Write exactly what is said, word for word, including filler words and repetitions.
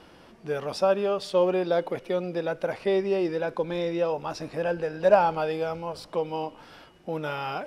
de Rosario sobre la cuestión de la tragedia y de la comedia, o más en general del drama, digamos, como una